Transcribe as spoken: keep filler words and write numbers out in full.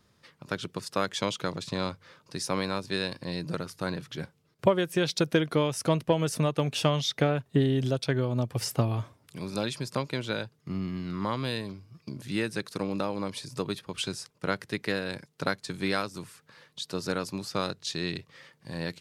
A także powstała książka właśnie o tej samej nazwie Dorastanie w grze. Powiedz jeszcze tylko, skąd pomysł na tą książkę i dlaczego ona powstała? Uznaliśmy z Tomkiem, że mm, mamy wiedzę, którą udało nam się zdobyć poprzez praktykę w trakcie wyjazdów, czy to z Erasmusa, czy